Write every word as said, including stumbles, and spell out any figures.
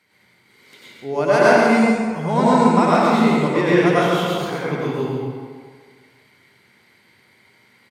ولكن هون ما راح يجي طبيعي هذا الشخص يحب الضوء.